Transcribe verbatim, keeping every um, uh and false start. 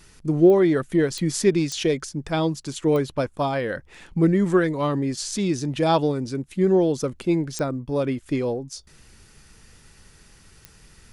The warrior fears whose cities shakes and towns destroys by fire, maneuvering armies, seas and javelins, and funerals of kings on bloody fields.